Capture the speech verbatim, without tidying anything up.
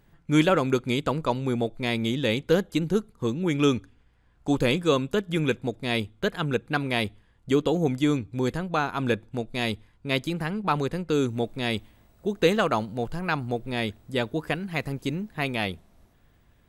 Người lao động được nghỉ tổng cộng mười một ngày nghỉ lễ Tết chính thức hưởng nguyên lương. Cụ thể gồm Tết Dương lịch một ngày, Tết âm lịch năm ngày, Giỗ Tổ Hùng Dương mười tháng ba âm lịch một ngày, Ngày Chiến thắng ba mươi tháng tư một ngày, Quốc tế Lao động một tháng năm một ngày và Quốc khánh hai tháng chín hai ngày.